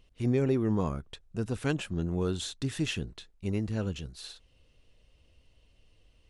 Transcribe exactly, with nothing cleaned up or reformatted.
He merely remarked that the Frenchman was deficient in intelligence.